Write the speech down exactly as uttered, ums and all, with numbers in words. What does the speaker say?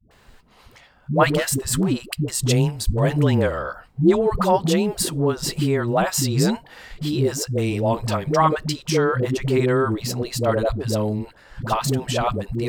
My guest this week is James Brendlinger. You'll recall James was here last season. He is a longtime drama teacher, educator, recently started up his own costume shop and theater